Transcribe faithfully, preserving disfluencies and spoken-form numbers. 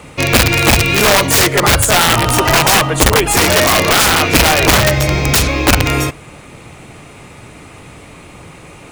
You know I'm taking my time, you took my heart, but you ain't taking my rhyme. Like